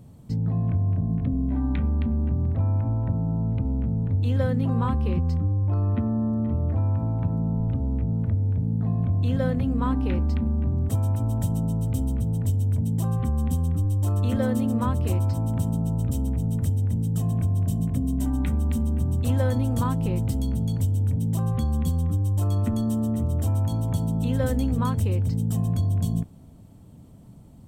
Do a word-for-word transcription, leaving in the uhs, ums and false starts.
E-learning market. E-learning market. E-learning market. E-learning market. E-learning market.